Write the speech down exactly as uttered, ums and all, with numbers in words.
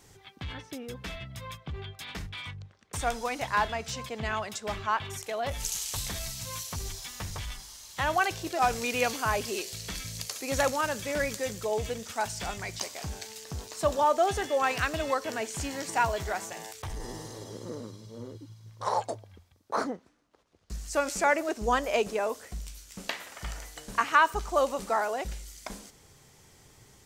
I see you. So I'm going to add my chicken now into a hot skillet. And I want to keep it on medium-high heat because I want a very good golden crust on my chicken. So while those are going, I'm going to work on my Caesar salad dressing. So I'm starting with one egg yolk, a half a clove of garlic,